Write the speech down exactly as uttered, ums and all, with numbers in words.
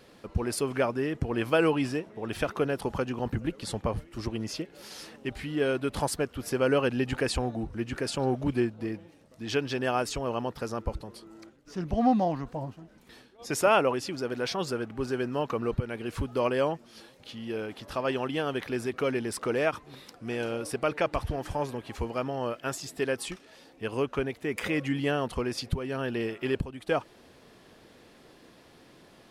pour les sauvegarder, pour les valoriser, pour les faire connaître auprès du grand public qui ne sont pas toujours initiés, et puis euh, de transmettre toutes ces valeurs et de l'éducation au goût. L'éducation au goût des, des, des jeunes générations est vraiment très importante. C'est le bon moment, je pense. C'est ça, alors ici vous avez de la chance, vous avez de beaux événements comme l'Open Agri-Food d'Orléans qui, euh, qui travaille en lien avec les écoles et les scolaires, mais euh, ce n'est pas le cas partout en France, donc il faut vraiment euh, insister là-dessus et reconnecter et créer du lien entre les citoyens et les, et les producteurs.